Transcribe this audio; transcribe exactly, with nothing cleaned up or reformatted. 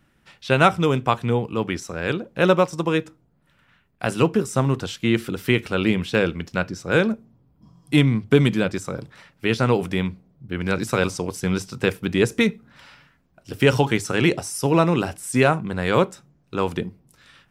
שאנחנו הנפקנו לא בישראל, אלא בארצות הברית. אז לא פרסמנו תשקיף לפי הכללים של מדינת ישראל, אם במדינת ישראל. ויש לנו עובדים במדינת ישראל שרוצים להשתתף ב-די אס פי. לפי החוק הישראלי אסור לנו להציע מניות לעובדים.